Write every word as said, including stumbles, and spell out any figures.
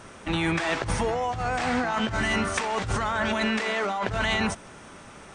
You met before, I'm running for the front when they're all running.